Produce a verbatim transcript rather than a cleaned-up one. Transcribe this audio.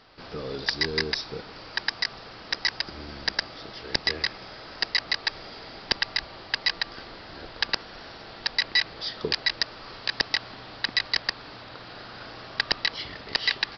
I don't know what this is, but so it's right there. It's cool.